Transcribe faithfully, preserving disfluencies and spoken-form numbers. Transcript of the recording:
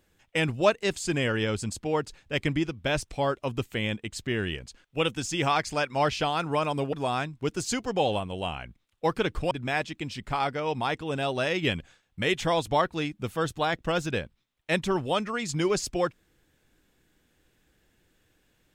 and what-if scenarios in sports that can be the best part of the fan experience. What if the Seahawks let Marshawn run on the one line with the Super Bowl on the line? Or could a coin did Magic in Chicago, Michael in L A, and made Charles Barkley the first black president? Enter Wondery's newest sport